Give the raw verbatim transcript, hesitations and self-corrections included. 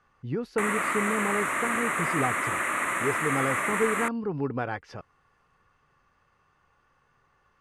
यो सङ्गीत सुन्न मलाई साह्रै खुसी लाग्छ। यसले मलाई सधैँ राम्रो मुडमा राख्छ।